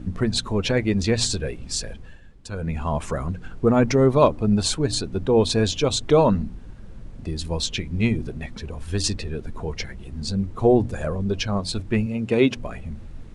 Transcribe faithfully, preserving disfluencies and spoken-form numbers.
Prince Korchagin's yesterday, he said, turning half round, when I drove up and the Swiss at the door says, just gone. The Izvozchik knew that Nekhludoff visited at the Korchagins and called there on the chance of being engaged by him.